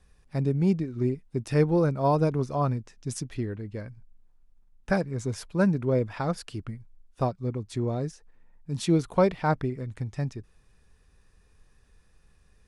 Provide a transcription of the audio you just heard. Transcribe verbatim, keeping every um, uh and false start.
and immediately the table and all that was on it disappeared again. "That is a splendid way of housekeeping," thought Little Two Eyes, and she was quite happy and contented.